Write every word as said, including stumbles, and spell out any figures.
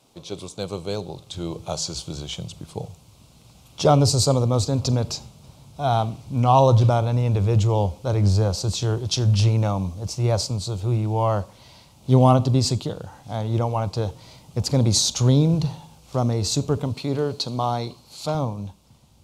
That was never available to us as physicians before. John, this is some of the most intimate um, knowledge about any individual that exists. It's your, it's your genome. It's the essence of who you are. You want it to be secure. Uh, you don't want it to, it's going to be streamed from a supercomputer to my phone